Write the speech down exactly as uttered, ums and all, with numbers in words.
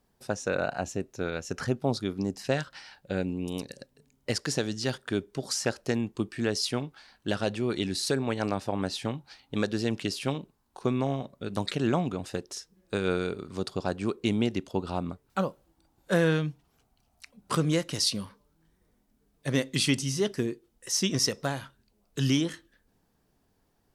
Face à à cette, heu, à cette réponse que vous venez de faire, hem, est-ce que ça veut dire que pour certaines populations, la radio est le seul moyen d'information? Et ma deuxième question, comment, heu, dans quelle langue en fait, heu, votre radio émet des programmes? Alors, euh, première question. Eh bien, je disais que s'il ne sait pas lire